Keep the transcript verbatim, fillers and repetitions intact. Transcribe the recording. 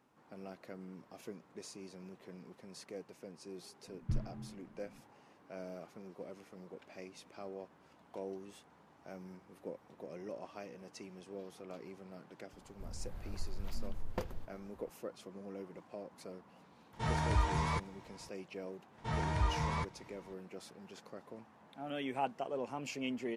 And like um, I think this season we can we can scare defences to, to absolute death. Uh, I think we've got everything. We've got pace, power, goals. Um, we've got we've got a lot of height in the team as well. So like even like the gaffer's talking about set pieces and stuff. Um, we've got threats from all over the park. So just hopefully we can stay gelled, get stronger together, and just and just crack on. I know you had that little hamstring injury